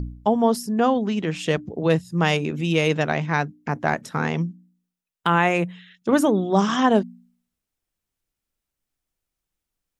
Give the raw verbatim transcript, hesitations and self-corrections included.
almost no leadership with my V A that I had at that time. I, there was a lot of